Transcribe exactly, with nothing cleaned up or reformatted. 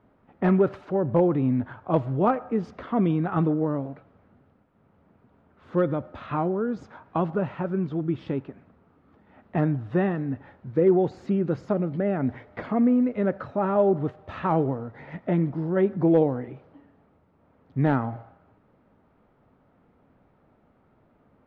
and with foreboding of what is coming on the world. For the powers of the heavens will be shaken, and then they will see the Son of Man coming in a cloud with power and great glory. Now,